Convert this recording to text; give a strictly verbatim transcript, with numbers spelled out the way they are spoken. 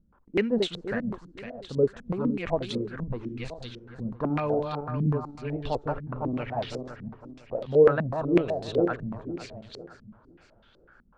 In this respect, the most famous prodigies of Vegas were Dower, Music, Popper, and Converse, but more or less unknown to others.